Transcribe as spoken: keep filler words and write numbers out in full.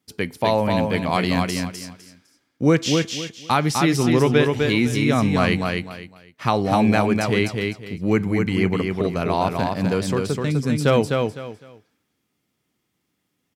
big following, big following and big, and audience, big audience, which, which obviously, obviously is a little, is a little bit hazy, hazy on like, like how long, how long that would that take. take. Would we would be able to pull, pull that off, and, and those sorts of things? And so,